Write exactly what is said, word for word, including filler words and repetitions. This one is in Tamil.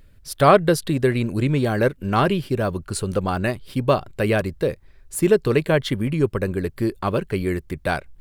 ஸ்டார்டஸ்ட் இதழின் உரிமையாளர் நாரி ஹிராவுக்கு சொந்தமான ஹிபா தயாரித்த சில தொலைக்காட்சி வீடியோ படங்களுக்கு அவர் கையெழுத்திட்டார்.